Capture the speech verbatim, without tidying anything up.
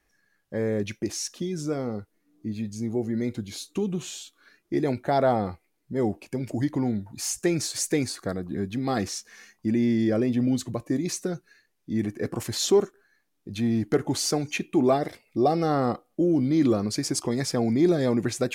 é, de pesquisa e de desenvolvimento de estudos. Ele é um cara, meu, que tem um currículo extenso, extenso, cara, demais. Ele, além de músico baterista, ele é professor de percussão titular lá na UNILA. Não sei se vocês conhecem a UNILA, é a Universidade